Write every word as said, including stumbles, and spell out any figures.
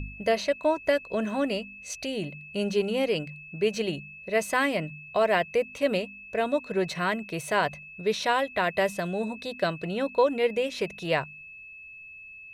दशकों तक उन्होंने स्टील, इंजीनियरिंग, बिजली, रसायन और आतिथ्य में प्रमुख रुझान के साथ विशाल टाटा समूह की कंपनियों को निर्देशित किया।